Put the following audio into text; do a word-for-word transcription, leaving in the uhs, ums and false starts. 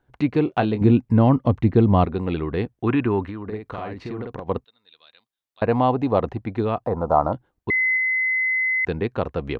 Optical അല്ലെങ്കിൽ non optical മാർഗങ്ങളിലൂടെ ഒരു രോഗിയുടെ കാഴ്ചയുടെ പ്രവർത്തന നിലവാരം പരമാവധി വർദ്ധിപ്പിക്കുക എന്നതാണ് ന്റെ കർത്തവ്യം.